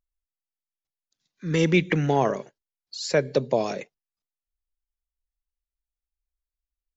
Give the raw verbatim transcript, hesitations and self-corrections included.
"Maybe tomorrow," said the boy.